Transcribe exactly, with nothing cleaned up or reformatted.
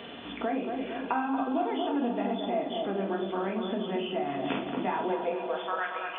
Great. Um, what are some of the benefits for the referring physician that would maybe refer a patient